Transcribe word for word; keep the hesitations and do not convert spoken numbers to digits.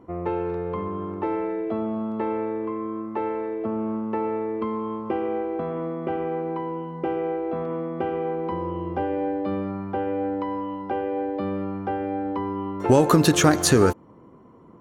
Welcome to Track Tour.